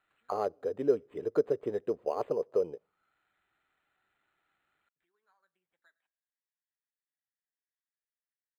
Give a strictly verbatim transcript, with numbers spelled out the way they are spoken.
ఆ గదిలో ఎలుక చచ్చినట్టు వాసన వస్తోంది.